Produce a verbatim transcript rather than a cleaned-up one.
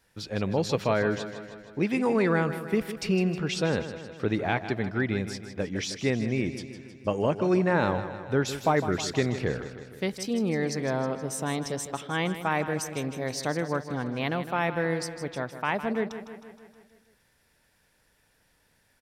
and emulsifiers, leaving only around fifteen percent for the active ingredients that your skin needs. But luckily now, there's Fiber Skincare. fifteen years ago, the scientists behind Fiber Skincare started working on nanofibers, which are five hundred